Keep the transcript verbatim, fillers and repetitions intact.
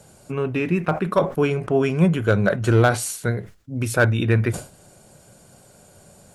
Bunuh diri tapi kok puing-puingnya juga nggak jelas eh, bisa diidentifikasi.